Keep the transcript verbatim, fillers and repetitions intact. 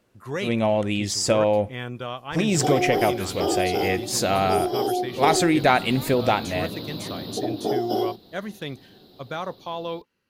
Great. Doing all these, so and, uh, please go check out this website. It's uh, glossary dot infil dot net. Terrific insights into uh, everything about Apollo.